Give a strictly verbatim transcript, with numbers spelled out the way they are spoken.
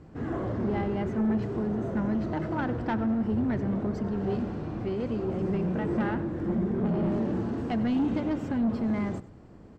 E aí essa é uma exposição, eles até falaram que estava no Rio, mas eu não consegui ver, ver e aí veio pra cá. É, é bem interessante, né?